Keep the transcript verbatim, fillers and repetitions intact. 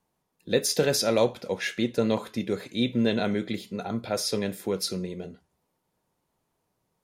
Letzteres erlaubt auch später noch die durch Ebenen ermöglichten Anpassungen vorzunehmen.